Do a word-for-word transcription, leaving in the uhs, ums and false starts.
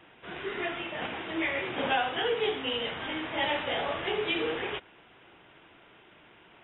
really that's what the marriage is about. I really didn't mean it when I said I felt like you.